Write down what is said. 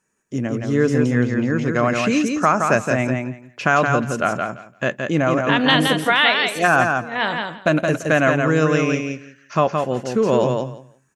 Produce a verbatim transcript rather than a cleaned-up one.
you know, you know years, years and years and years, years ago, and she's, she's processing, processing childhood, childhood stuff. stuff. Uh, you know, I'm not surprised. Yeah, yeah. yeah. And it's, it's been, been a really helpful, helpful tool. tool.